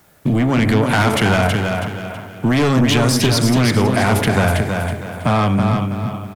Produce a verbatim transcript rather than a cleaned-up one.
We want to go after that. Real injustice, we want to go after that. Um,